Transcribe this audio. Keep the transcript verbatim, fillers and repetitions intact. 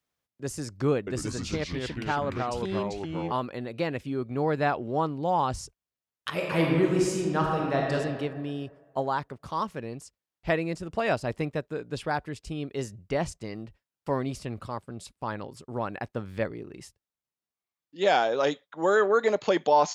This is good. This, this is a championship, championship caliber, caliber team. team. Um, and again, if you ignore that one loss, I, I really see nothing that doesn't give me a lack of confidence heading into the playoffs. I think that the, this Raptors team is destined for an Eastern Conference Finals run at the very least. Yeah, like we're we're gonna play Boston